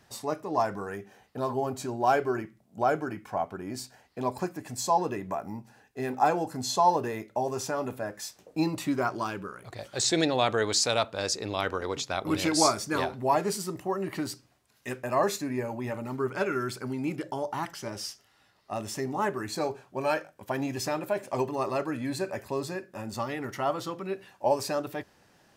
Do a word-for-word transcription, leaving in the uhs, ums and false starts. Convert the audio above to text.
Select the library, and I'll go into library, library properties, and I'll click the consolidate button, and I will consolidate all the sound effects into that library. Okay, assuming the library was set up as in library, which that one is. Which it was. Now, yeah. why this is important, because at our studio, we have a number of editors, and we need to all access uh, the same library. So when I, if I need a sound effect, I open that library, use it, I close it, and Zion or Travis open it, all the sound effects.